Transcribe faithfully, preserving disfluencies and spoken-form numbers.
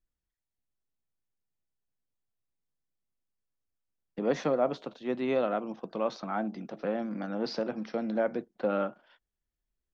يا باشا الالعاب الاستراتيجيه دي هي الالعاب المفضله اصلا عندي، انت فاهم؟ انا لسه قايل لك من شويه ان لعبه